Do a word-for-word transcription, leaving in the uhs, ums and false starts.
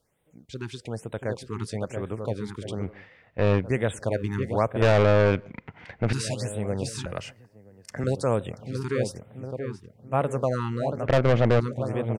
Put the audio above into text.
Przede wszystkim jest to taka eksploracyjna przygodówka, w związku z czym e, biegasz z karabinem w łapie, ale no w zasadzie z niego nie strzelasz. Ale o co chodzi? Historia jest bardzo banalna, naprawdę można by ją w jednym